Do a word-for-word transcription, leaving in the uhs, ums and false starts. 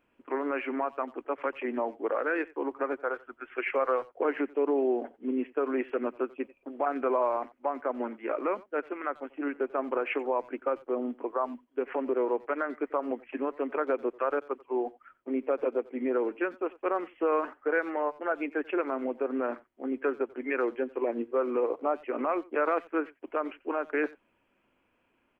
într-o lună jumătate am putea face inaugurarea. Este o lucrare care se desfășoară cu ajutorul Ministerului Sănătății cu bani de la Banca Mondială. De asemenea, Consiliul Județean Brașov a aplicat pe un program de fonduri europene încât am obținut întreaga dotare pentru unitatea de primire urgență. Sperăm să creăm una dintre cele mai moderne unități de primire urgență la nivel național, iar astăzi putem spune că este